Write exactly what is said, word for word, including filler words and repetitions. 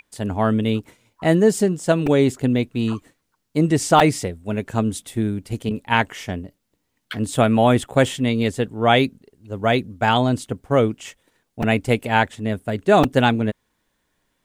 and harmony. And this in some ways can make me indecisive when it comes to taking action. And so I'm always questioning, is it right, the right balanced approach when I take action? If I don't, then I'm going to